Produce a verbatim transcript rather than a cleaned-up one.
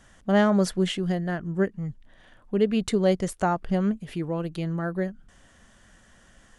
Well, I almost wish you had not written. Would it be too late to stop him if you wrote again, Margaret?